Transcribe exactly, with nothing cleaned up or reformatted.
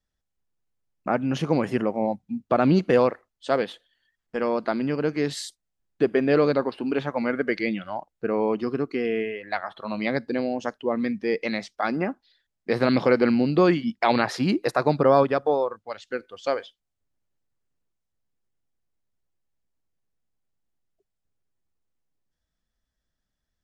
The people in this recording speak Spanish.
a ver, no sé cómo decirlo, como para mí peor, ¿sabes? Pero también yo creo que es, depende de lo que te acostumbres a comer de pequeño, ¿no? Pero yo creo que la gastronomía que tenemos actualmente en España es de las mejores del mundo y aún así está comprobado ya por, por expertos, ¿sabes?